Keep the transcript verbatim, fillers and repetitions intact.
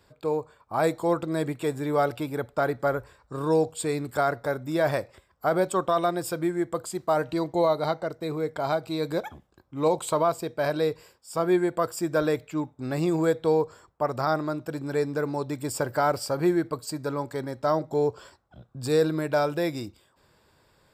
तो high court ने भी केजरीवाल की गिरफ्तारी पर रोक से इनकार कर दिया है। अभय चौटाला ने सभी विपक्षी पार्टियों को आगाह करते हुए कहा कि अगर लोकसभा से पहले सभी विपक्षी दल एकजुट नहीं हुए तो प्रधानमंत्री नरेंद्र मोदी की सरकार सभी विपक्षी दलों के नेताओं को जेल में डाल देगी।